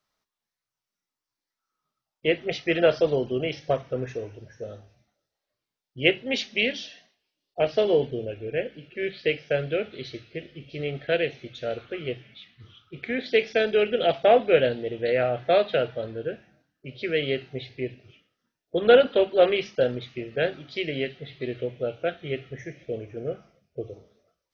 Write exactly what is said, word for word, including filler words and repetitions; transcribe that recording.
yetmiş birin asal olduğunu ispatlamış oldum şu an. yetmiş bir asal olduğuna göre iki yüz seksen dört eşittir ikinin karesi çarpı yetmiş bir. iki yüz seksen dördün asal bölenleri veya asal çarpanları iki ve yetmiş bir'dir. Bunların toplamı istenmiş bizden. iki ile yetmiş bir'i toplarsak yetmiş üç sonucunu buluruz.